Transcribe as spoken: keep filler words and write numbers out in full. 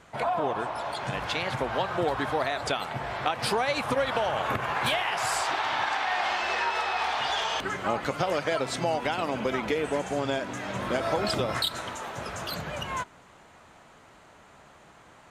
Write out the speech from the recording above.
Quarter and a chance for one more before halftime. A Trey three ball. Yes. Uh, Capella had a small guy on him, but he gave up on that that post up.